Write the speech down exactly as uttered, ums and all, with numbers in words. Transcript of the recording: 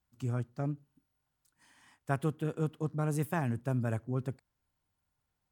kihagytam. Tehát ott, ott, ott már azért felnőtt emberek voltak.